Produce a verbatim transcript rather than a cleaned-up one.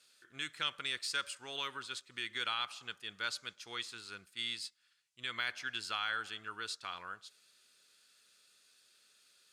New company accepts rollovers. This could be a good option if the investment choices and fees, you know, match your desires and your risk tolerance.